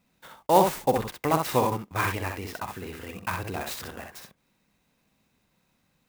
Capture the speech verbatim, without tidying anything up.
of op het platform waar je naar deze aflevering aan het luisteren bent.